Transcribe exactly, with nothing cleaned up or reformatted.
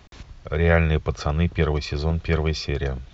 реальные пацаны первый сезон первая серия